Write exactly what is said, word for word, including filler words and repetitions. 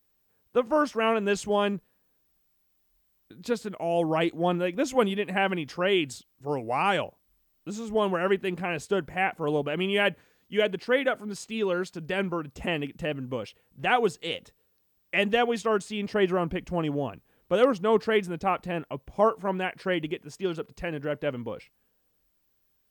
The first round in this one, just an all right one. Like this one, you didn't have any trades for a while. This is one where everything kind of stood pat for a little bit. I mean, you had you had the trade up from the Steelers to Denver to ten to get Tevin Bush. That was it. And then we started seeing trades around pick twenty-one. But there was no trades in the top ten apart from that trade to get the Steelers up to ten to draft Devin Bush.